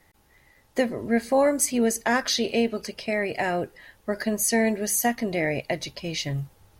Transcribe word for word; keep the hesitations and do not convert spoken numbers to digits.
The reforms he was actually able to carry out were concerned with secondary education.